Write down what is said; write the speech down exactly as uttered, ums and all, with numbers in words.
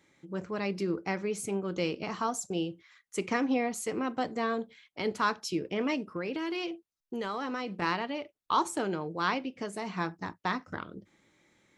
with what I do every single day. It helps me to come here, sit my butt down and talk to you. Am I great at it? No. Am I bad at it? Also no. Why? Because I have that background.